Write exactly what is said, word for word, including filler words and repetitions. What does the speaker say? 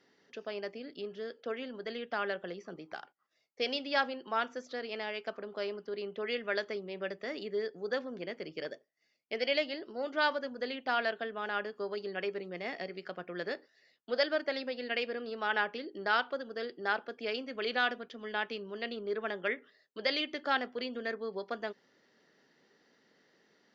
சுற்றுப்பயணத்தில் இன்று தொழில் முதலீட்டாளர்களை சந்தித்தார். தென்னிந்தியாவின் மான்செஸ்டர் என அழைக்கப்படும் கோயம்புத்தூரின் தொழில் வளத்தை மேம்படுத்த இது உதவும் என தெரிகிறது. இந்த நிலையில் மூன்றாவது முதலீட்டாளர்கள் மாநாடு கோவையில் நடைபெறும் என அறிவிக்கப்பட்டுள்ளது. முதல்வர் தலைமையில் நடைபெறும் இம்மாநாட்டில் நாற்பது முதல் நாற்பத்தி ஐந்து வெளிநாடு மற்றும் உள்நாட்டின் முன்னணி நிறுவனங்கள் முதலீட்டுக்கான புரிந்துணர்வு ஒப்பந்தங்கள்